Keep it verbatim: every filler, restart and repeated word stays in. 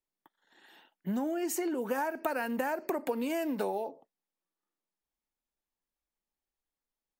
No es el lugar para andar proponiendo